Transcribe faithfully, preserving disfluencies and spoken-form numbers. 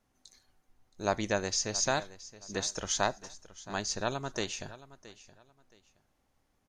La vida de Cèsar, destrossat, mai serà la mateixa.